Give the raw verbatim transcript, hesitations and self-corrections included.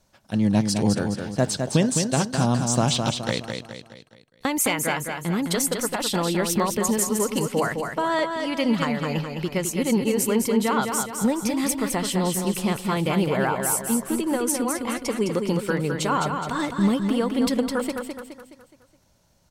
on your next, your next order. order. That's, That's quince.com slash upgrade. I'm Sandra, I'm Sandra, and I'm just the professional your small business was looking for. But you didn't hire me because you didn't use LinkedIn Jobs. LinkedIn has professionals you can't find anywhere else, including those who aren't actively looking for a new job, but might be open to the perfect